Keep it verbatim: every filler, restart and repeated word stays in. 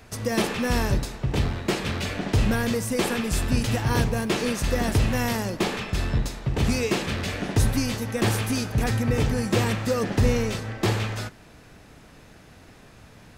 Snäll. Men sesam is dit Adam is där snäll. Yeah. Stit kan stit kan ke me gu yan dog me.